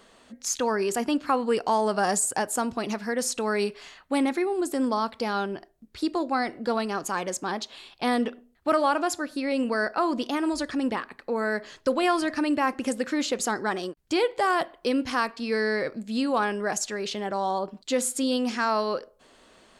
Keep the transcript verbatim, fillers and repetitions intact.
stories. I think probably all of us at some point have heard a story when everyone was in lockdown, people weren't going outside as much. And what a lot of us were hearing were, oh, the animals are coming back, or the whales are coming back because the cruise ships aren't running. Did that impact your view on restoration at all? Just seeing how